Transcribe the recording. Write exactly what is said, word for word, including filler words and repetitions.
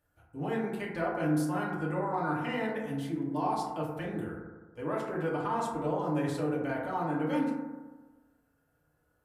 The wind kicked up and slammed the door on her hand, and she lost a finger. They rushed her to the hospital, and they sewed it back on, and eventually